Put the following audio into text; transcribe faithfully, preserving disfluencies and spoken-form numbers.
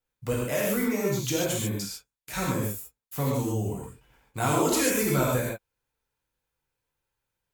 but every man's judgment cometh from the Lord. Now I want you to think about that.